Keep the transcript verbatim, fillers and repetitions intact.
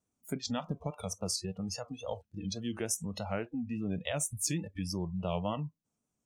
wirklich nach dem Podcast passiert. Und ich habe mich auch mit den Interviewgästen unterhalten, die so in den ersten zehn Episoden da waren.